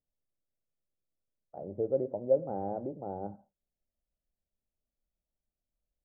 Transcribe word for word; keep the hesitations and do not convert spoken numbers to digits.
Tại xưa có đi phỏng vấn mà biết mà.